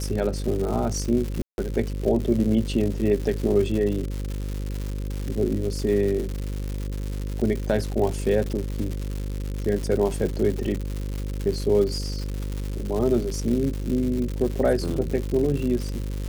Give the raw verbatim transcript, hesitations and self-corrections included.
se relacionar, assim, que, até que ponto o limite entre tecnologia e, e você conectar isso com o afeto, que, que antes era um afeto entre pessoas humanas, assim, e incorporar isso para tecnologia, assim.